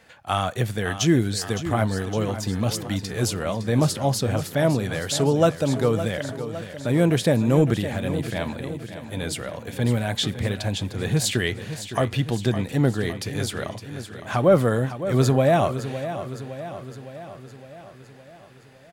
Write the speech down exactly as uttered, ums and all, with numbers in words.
Uh, if they're Jews, their primary loyalty must be to Israel. They must also have family there, so we'll let them go there. Now, you understand, nobody had any family in Israel. If anyone actually paid attention to the history, our people didn't immigrate to Israel. However, it was a way out.